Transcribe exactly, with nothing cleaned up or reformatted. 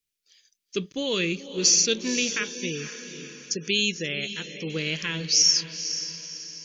The boy was suddenly happy to be there at the warehouse.